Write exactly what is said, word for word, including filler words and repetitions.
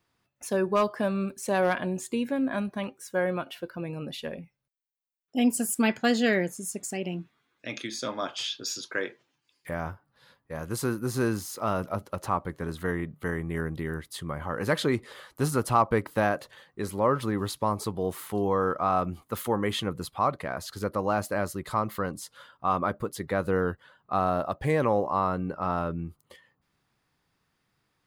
So welcome, Sarah and Stephen, and thanks very much for coming on the show. Thanks, it's my pleasure. This is exciting. Thank you so much. This is great. Yeah. Yeah, this is this is uh, a, a topic that is very, very near and dear to my heart. It's actually, this is a topic that is largely responsible for um, the formation of this podcast, because at the last A S L E conference, um, I put together uh, a panel on um,